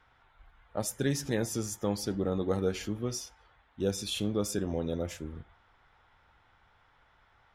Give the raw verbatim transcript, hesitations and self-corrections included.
As três crianças estão segurando guarda-chuvas e assistindo à cerimônia na chuva.